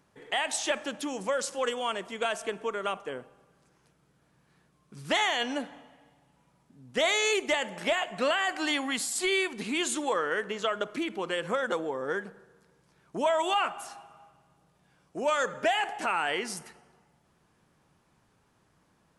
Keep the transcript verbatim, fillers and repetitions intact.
Acts chapter two, verse forty-one, if you guys can put it up there. Then they that get gladly received his word, these are the people that heard the word, were what? Were baptized.